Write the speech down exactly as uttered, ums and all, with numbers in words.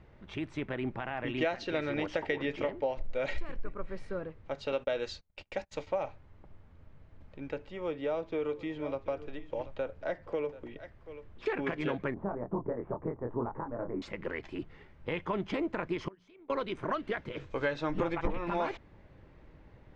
Esercizi per imparare. Mi piace la nanetta che è dietro a Potter. Certo, professore. Faccia da badass. Che cazzo fa? Tentativo di autoerotismo da parte di Potter. Eccolo qui. Cerca di non pensare a tutte le sciocchezze sulla camera dei segreti e concentrati sul simbolo di fronte a te. Ok, sono pronti per un nuovo.